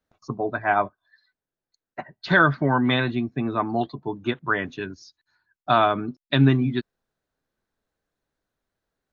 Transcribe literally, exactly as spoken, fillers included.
possible to have Terraform managing things on multiple Git branches, um, and then you just